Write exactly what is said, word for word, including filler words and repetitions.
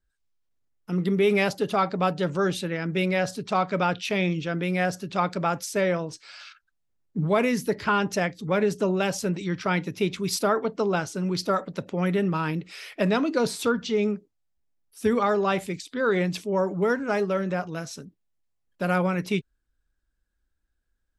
I'm being asked to talk about diversity. I'm being asked to talk about change. I'm being asked to talk about sales. What is the context? What is the lesson that you're trying to teach? We start with the lesson. We start with the point in mind, and then we go searching through our life experience for, where did I learn that lesson that I want to teach?